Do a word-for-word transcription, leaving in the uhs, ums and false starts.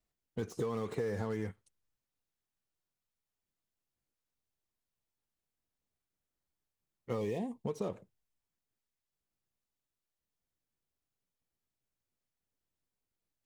It's going okay. How are you? Oh yeah? What's up?